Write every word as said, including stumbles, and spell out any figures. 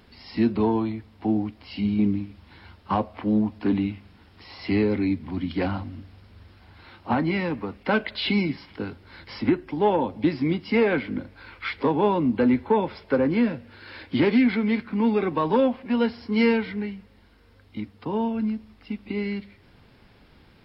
седой паутины опутали серый бурьян. А небо так чисто, светло, безмятежно, что вон далеко в стороне я вижу, мелькнул рыболов белоснежный и тонет теперь